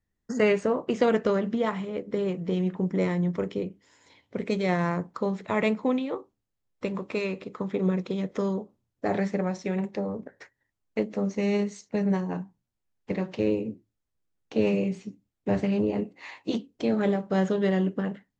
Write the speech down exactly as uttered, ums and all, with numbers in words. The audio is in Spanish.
Eso, y sobre todo el viaje de, de mi cumpleaños, porque, porque ya conf- ahora en junio tengo que, que confirmar que ya todo, la reservación y todo. Entonces, pues nada, creo que, que sí, va a ser genial y que ojalá puedas volver al mar.